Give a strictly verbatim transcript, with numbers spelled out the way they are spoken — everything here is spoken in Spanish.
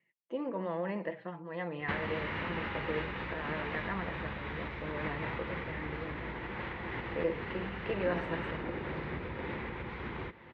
Tienen como una interfaz muy amigable, son muy fáciles de usar, la cámara se ve sola, las fotos quedan bien. ¿Qué, qué, qué le vas a hacer?